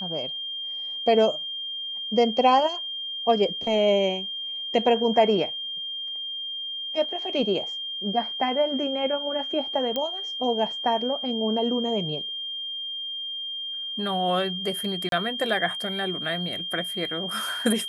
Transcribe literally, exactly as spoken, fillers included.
A ver, pero de entrada, oye, te, te preguntaría, ¿qué preferirías? ¿Gastar el dinero en una fiesta de bodas o gastarlo en una luna de miel? No, definitivamente la gasto en la luna de miel. Prefiero